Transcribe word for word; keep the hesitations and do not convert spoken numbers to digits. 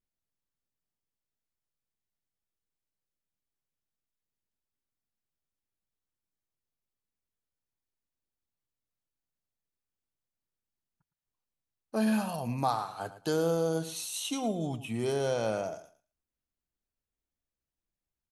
哎呀，马的嗅觉